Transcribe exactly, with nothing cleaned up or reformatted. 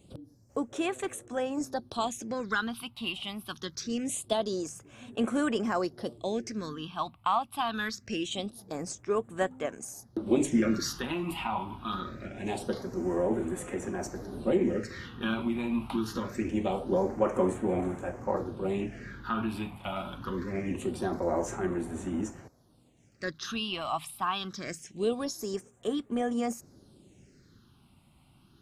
O'Keefe explains the possible ramifications of the team's studies, including how it could ultimately help Alzheimer's patients and stroke victims. Once we understand how uh, an aspect of the world, in this case an aspect of the brain works, uh, we then will start thinking about, well, what goes wrong with that part of the brain? How does it uh, go wrong in, for example, Alzheimer's disease? The trio of scientists will receive eight million